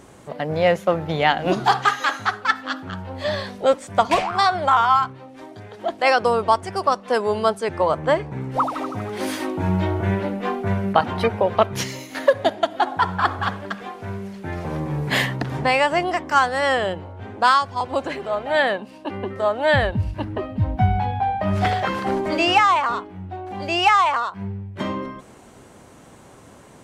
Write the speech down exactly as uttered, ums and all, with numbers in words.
많이 해서 미안. 너 진짜 혼난다. 내가 널 맞힐 것 같아? 못 맞힐 것 같아? 맞출 것 같아. 내가 생각하는 나 바보들 너는 너는 리아야. 리아야.